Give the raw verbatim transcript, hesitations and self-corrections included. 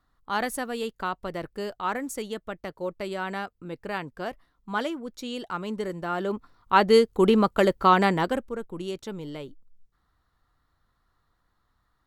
அரசவையைக் காப்பதற்கு அரண் செய்யப்பட்ட கோட்டையான மெக்ரான்கர் மலை உச்சியில் அமைந்திருந்தாலும், அது குடிமக்களுக்கான நகர்ப்புற குடியேற்றம் இல்லை.